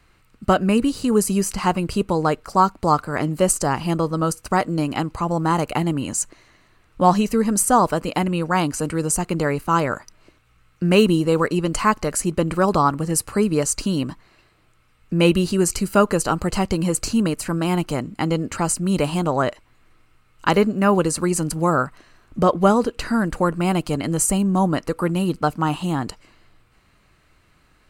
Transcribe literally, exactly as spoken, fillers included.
But maybe he was used to having people like Clockblocker and Vista handle the most threatening and problematic enemies, while he threw himself at the enemy ranks and drew the secondary fire. Maybe they were even tactics he'd been drilled on with his previous team. Maybe he was too focused on protecting his teammates from Mannequin and didn't trust me to handle it. I didn't know what his reasons were, but Weld turned toward Mannequin in the same moment the grenade left my hand.